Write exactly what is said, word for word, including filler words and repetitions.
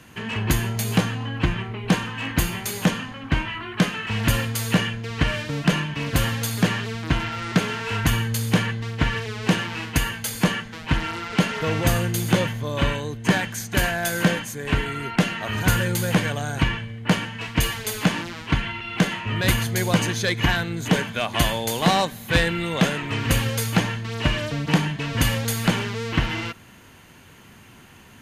Shake hands with the whole of Finland.